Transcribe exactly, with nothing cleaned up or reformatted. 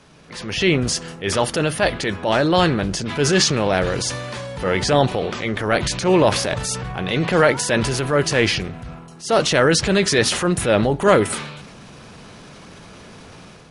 machines is often affected by alignment and positional errors, for example, incorrect tool offsets and incorrect centers of rotation. Such errors can exist from thermal growth,